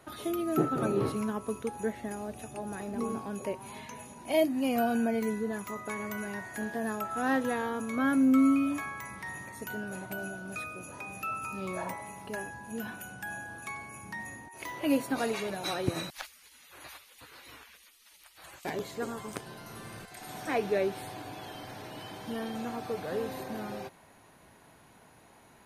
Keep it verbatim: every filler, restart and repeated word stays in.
Actually, kung kakagising, nakapag-toothbrush na ako, tsaka kumain ako ng onte. And ngayon, maliligo na ako para mamaya punta na ako kala mami. Kasi ito naman ako mamamas ko ngayon. Kaya, yeah. Hey guys, nakaligo na ako. Ayan. Ayos lang ako. Hi guys. Yan, nakapag-ayos na.